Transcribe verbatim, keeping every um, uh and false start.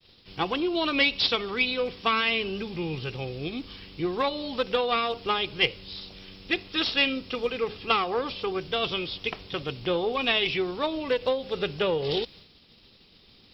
Now, when you want to make some real fine noodles at home, you roll the dough out like this. Dip this into a little flour so it doesn't stick to the dough, and as you roll it over the dough,